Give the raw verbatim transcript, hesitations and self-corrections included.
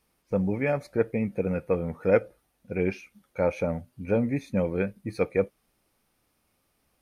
Zamówiłam w sklepie internetowym chleb, ryż, kaszę, dżem wiśniowy i sok jabłkowy.